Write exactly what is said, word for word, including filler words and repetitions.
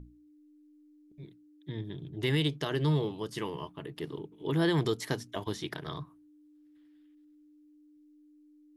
うん、デメリットあるのももちろんわかるけど、俺はでもどっちかって言ったら欲しいかな。